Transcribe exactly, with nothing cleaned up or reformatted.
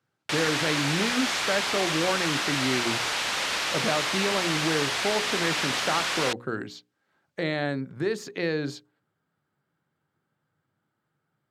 There's a new special warning for you about dealing with full commission stockbrokers. And this is